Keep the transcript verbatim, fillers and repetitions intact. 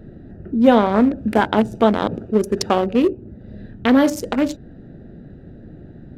yarn that I spun up was the Targhee, and I, I